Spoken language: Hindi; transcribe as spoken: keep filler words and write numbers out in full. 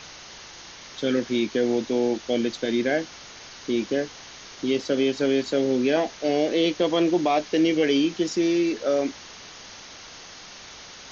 चलो ठीक है, वो तो कॉलेज कर ही रहा है। ठीक है, ये सब ये सब ये सब हो गया। अ, एक अपन को बात करनी पड़ेगी किसी